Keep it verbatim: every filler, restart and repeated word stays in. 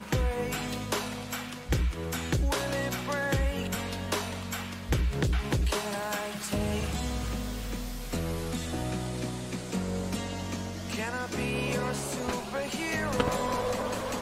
Can I be your superhero?